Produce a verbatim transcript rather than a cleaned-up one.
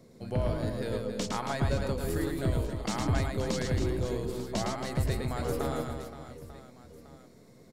I might let the freak know, I might go where he goes, or I may take my time.